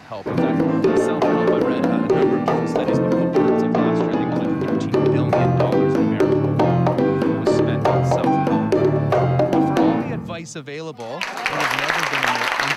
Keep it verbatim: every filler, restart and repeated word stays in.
help. In fact, self-help, I read uh, a number of different studies, but upwards of last year, I think it was like thirteen billion dollars in America alone was spent on self-help. But for all the advice available, we have never been in